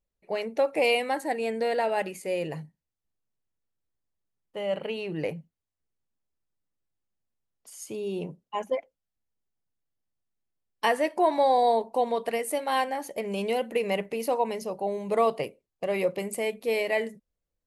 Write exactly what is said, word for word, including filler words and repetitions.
Cuento que Emma saliendo de la varicela. Terrible. Sí, hace, hace como, como tres semanas el niño del primer piso comenzó con un brote, pero yo pensé que era el,